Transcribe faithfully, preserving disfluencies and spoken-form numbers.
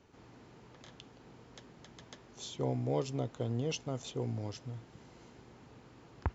все можно конечно все можно